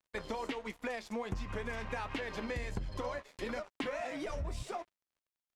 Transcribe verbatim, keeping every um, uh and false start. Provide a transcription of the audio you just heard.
Dodo, we flash more in Jeep and Benjamins. Throw it in the bed. Yo, what's up?